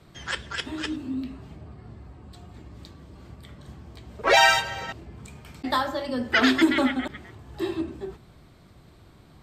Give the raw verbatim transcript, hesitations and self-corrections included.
Tao sa likod ko.